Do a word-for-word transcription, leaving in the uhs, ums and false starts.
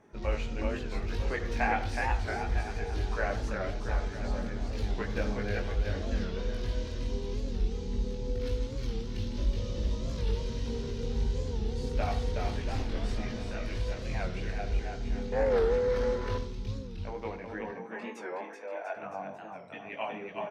The motion, the motion, the quick tap, tap, tap, tap, grab, grab, grab, grab, quick down, quick down, quick down. Stop, stop, stop, stop, something happens, happens, happens. And we'll go into greater detail in the audio.